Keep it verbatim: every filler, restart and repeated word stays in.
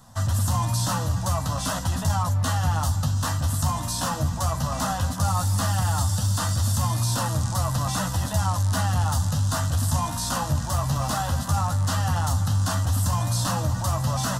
Funk Soul Brother, check it out now. Funk Soul Brother, right about now. Funk Soul Brother, check it out now. Funk Soul Brother, right about now. Funk Soul Brother, check